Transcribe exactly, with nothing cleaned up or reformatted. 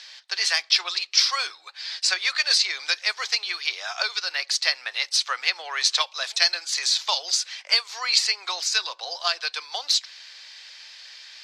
that is actually true. So you can assume that everything you hear over the next ten minutes from him or his top lieutenants is false, every single syllable either demonstrates...